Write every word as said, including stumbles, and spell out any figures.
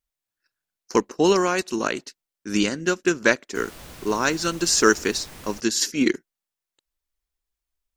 For polarized light, the end of the vector lies on the surface of the sphere.